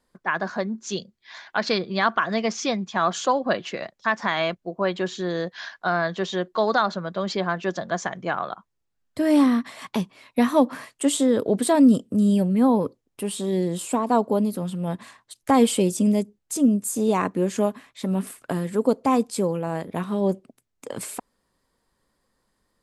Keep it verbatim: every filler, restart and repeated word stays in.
打得很紧，而且你要把那个线条收回去，它才不会就是呃就是勾到什么东西，然后就整个散掉了。对啊，哎，然后就是我不知道你你有没有就是刷到过那种什么戴水晶的禁忌啊，比如说什么呃，如果戴久了，然后